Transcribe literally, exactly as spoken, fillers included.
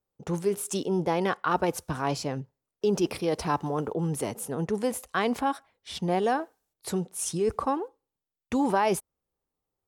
Du willst die in deine Arbeitsbereiche integriert haben und umsetzen. Und du willst einfach schneller zum Ziel kommen. Du weißt,